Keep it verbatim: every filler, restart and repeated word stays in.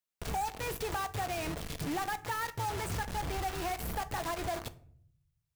OPS की बात करें, लगातार कांग्रेस टक्कर दे रही है सत्ताधारी दल